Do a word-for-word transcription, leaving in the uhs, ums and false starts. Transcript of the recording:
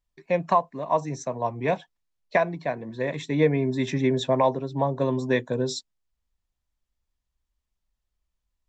hem tatlı, az insan olan bir yer. Kendi kendimize işte yemeğimizi, içeceğimizi falan alırız. Mangalımızı da yakarız.